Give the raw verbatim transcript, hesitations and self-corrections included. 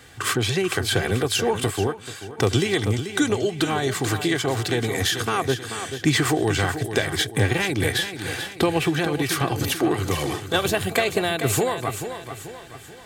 verzekerd zijn. En dat zorgt ervoor dat leerlingen kunnen opdraaien voor verkeersovertredingen en schade die ze veroorzaken tijdens een rijles. Thomas, hoe zijn we dit verhaal op het spoor gekomen? Nou, we zijn gaan kijken naar de voorwaarden.